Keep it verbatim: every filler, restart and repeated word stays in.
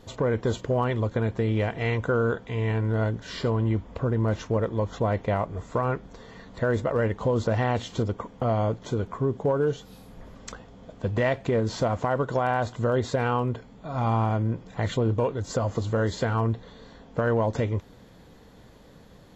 spread at this point, looking at the uh, anchor and uh, showing you pretty much what it looks like out in the front. Terry's about ready to close the hatch to the uh, to the crew quarters. The deck is uh, fiberglass, very sound. Um, actually, the boat itself is very sound, very well taken.